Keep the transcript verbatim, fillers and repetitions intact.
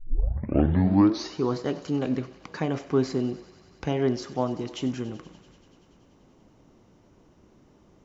In other words, he was acting like the kind of person parents warn their children about.